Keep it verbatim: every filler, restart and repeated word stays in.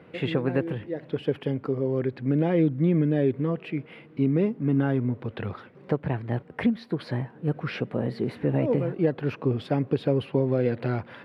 Jak to Szewczenko говорит, минають дні, минають ночі, і ми минаємо потрохи. To prawda. Крім Стуса, яку ще поезію співаєте? Я трошки сам писав слова, я та